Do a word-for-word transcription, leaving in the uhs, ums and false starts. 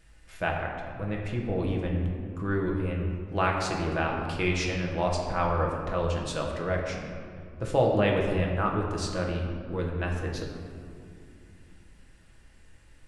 fact, when the people even grew in laxity of application and lost power of intelligent self-direction, the fault lay with him, not with the study or the methods of